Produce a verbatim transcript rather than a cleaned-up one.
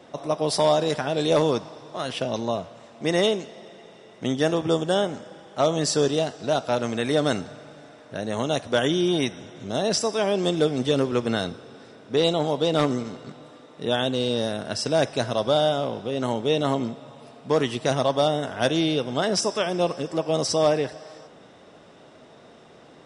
أطلقوا صواريخ على اليهود ما شاء الله. منين؟ من جنوب لبنان أو من سوريا؟ لا، قالوا من اليمن، يعني هناك بعيد ما يستطيعون من جنوب لبنان، بينهم وبينهم يعني أسلاك كهرباء، وبينهم وبينهم برج كهرباء عريض، ما يستطيعون يطلقون الصواريخ.